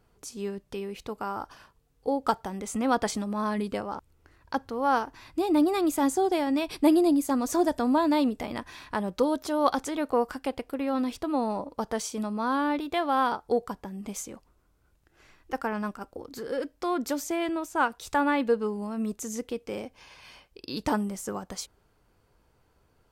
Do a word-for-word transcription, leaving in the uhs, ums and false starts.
自由っていう人が多かったんですね、私の周りでは。あとはね、何々さんそうだよね、何々さんもそうだと思わないみたいな、あの同調圧力をかけてくるような人も私の周りでは多かったんですよ。だからなんかこうずっと女性のさ汚い部分を見続けていたんです私。